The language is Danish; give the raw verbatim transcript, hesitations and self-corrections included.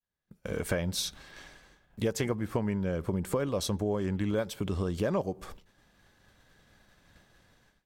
øh, fans. Jeg tænker vi på, min, på mine forældre, som bor i en lille landsby, der hedder Janderup.